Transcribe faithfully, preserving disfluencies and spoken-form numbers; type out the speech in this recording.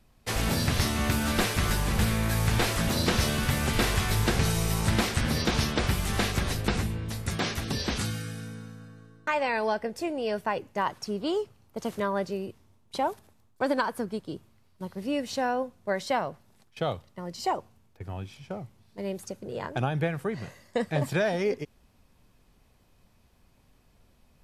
Hi there, and welcome to Neophyte dot T V, the technology show, or the not so geeky, like review show, or a show. Show. Technology show. Technology show. My name's Tiffany Young. And I'm Ben Friedman. And today...